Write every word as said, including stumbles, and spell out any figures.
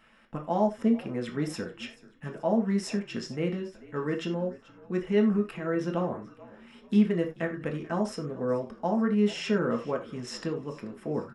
But all thinking is research, and all research is native, original, with him who carries it on, even if everybody else in the world already is sure of what he is still looking for.